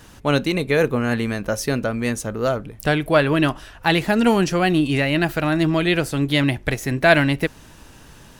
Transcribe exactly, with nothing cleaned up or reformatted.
Bueno, tiene que ver con una alimentación también saludable. Tal cual. Bueno, Alejandro Bongiovanni y Diana Fernández Molero son quienes presentaron este